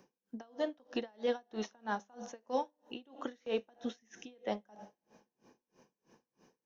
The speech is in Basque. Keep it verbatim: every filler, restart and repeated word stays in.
Dauden tokira ailegatu izana azaltzeko hiru krisi aipatu zizkieten.